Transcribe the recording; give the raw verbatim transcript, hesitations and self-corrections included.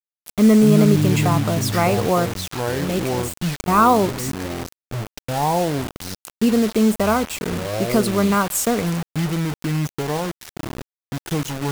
And then the enemy can trap us, right? Or right. make or us doubt. doubt even the things that are true, because we're not certain. Even the things that are true, because we're